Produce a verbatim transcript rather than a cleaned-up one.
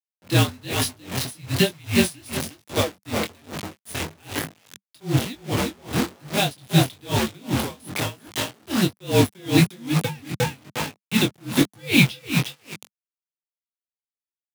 Down there, see the deputies. Fuck the told him what I wanted. Passed a fifty dollar bill across the counter, and the fellow fairly threw it back. He's a perfect rage.